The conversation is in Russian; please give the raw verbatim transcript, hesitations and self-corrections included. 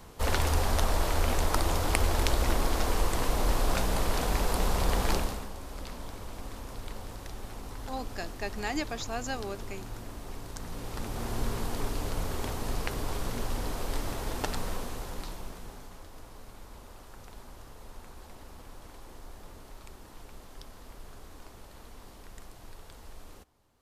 О, как, как Надя пошла за водкой.